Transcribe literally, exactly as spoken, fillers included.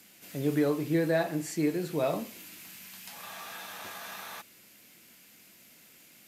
And you'll be able to hear that and see it as well.